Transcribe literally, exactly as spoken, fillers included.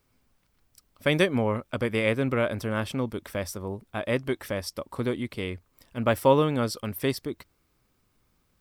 Find out more about the Edinburgh International Book Festival at ed book fest dot co dot uk and by following us on Facebook,